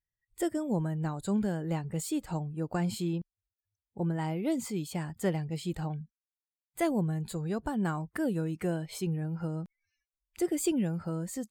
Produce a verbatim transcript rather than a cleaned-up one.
这跟我们脑中的两个系统有关系。我们来认识一下这两个系统。在我们左右半脑各有一个杏仁核，这个杏仁核是